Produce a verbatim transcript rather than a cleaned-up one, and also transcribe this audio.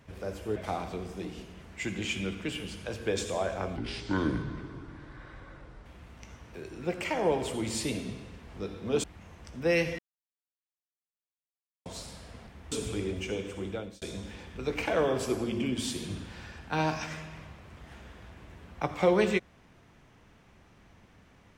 That's very part of the tradition of Christmas, as best I understand. The carols we sing, that mercifully, they're mercifully in church we don't sing, but the carols that we do sing are a poetic